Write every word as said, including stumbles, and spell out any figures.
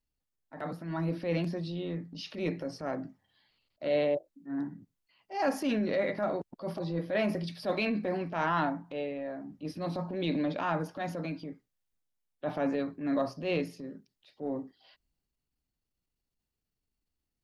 acaba sendo uma referência de escrita, sabe? É, é assim, é, o que eu falo de referência, que tipo, se alguém me perguntar, ah, é, isso não só comigo, mas ah, você conhece alguém que para fazer um negócio desse? Tipo,